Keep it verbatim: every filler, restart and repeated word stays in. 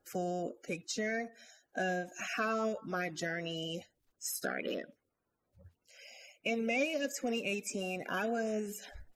full picture of how my journey started. In May of twenty eighteen, I was